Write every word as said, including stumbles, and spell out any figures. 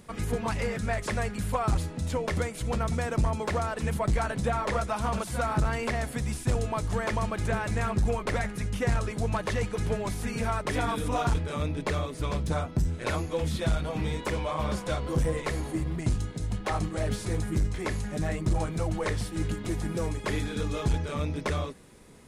For my Air Max ninety-fives, told Banks when I met him I'ma ride, and if I gotta die, I'd rather homicide. I ain't had fifty cent when my grandmama died. Now I'm going back to Cali with my Jacob on. See how time fly. The underdogs on top, and I'm gon' shine, homie, until my heart stop. Go ahead, envy me. I'm Raps M V P, and I ain't going nowhere, so you can get to know me. Needed to love with the underdogs.